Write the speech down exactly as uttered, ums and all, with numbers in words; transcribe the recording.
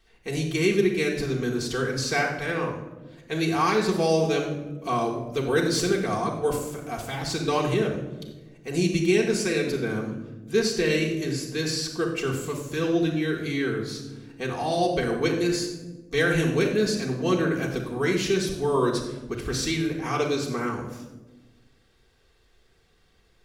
And he gave it again to the minister and sat down. And the eyes of all of them uh, that were in the synagogue were f- fastened on him. And he began to say unto them, This day is this scripture fulfilled in your ears. And all bear witness, bear him witness, and wondered at the gracious words which proceeded out of his mouth.